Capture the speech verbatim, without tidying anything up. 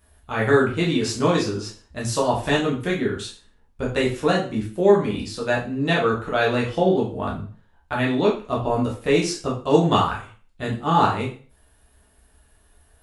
I heard hideous noises and saw phantom figures, but they fled before me, so that never could I lay hold of one. I looked upon the face of Omai, and I